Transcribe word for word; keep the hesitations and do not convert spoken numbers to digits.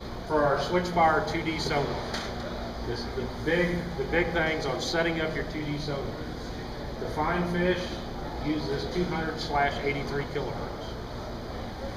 for our Switchfire two D sonar. This is the big, the big things on setting up your two D sonar. The fine fish use this two hundred slash eighty-three kilohertz.